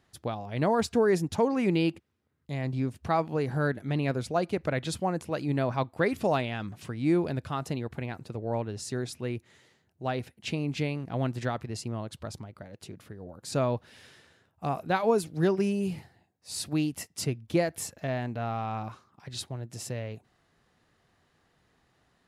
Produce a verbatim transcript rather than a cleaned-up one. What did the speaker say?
as well. I know our story isn't totally unique, and you've probably heard many others like it, but I just wanted to let you know how grateful I am for you and the content you're putting out into the world. It is seriously life-changing. I wanted to drop you this email and express my gratitude for your work. So uh, that was really sweet to get, and uh, I just wanted to say